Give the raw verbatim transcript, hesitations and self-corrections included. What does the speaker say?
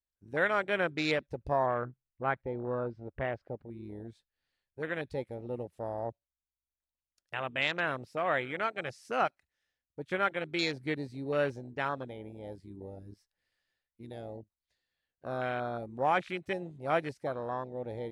they're not going to be up to par like they was in the past couple years. They're going to take a little fall. Alabama, I'm sorry, you're not going to suck, but you're not going to be as good as you was and dominating as you was. You know, uh, Washington, y'all just got a long road ahead